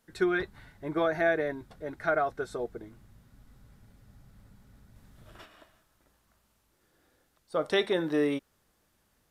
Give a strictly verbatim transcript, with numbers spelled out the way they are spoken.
to it and go ahead and, and cut out this opening. So I've taken the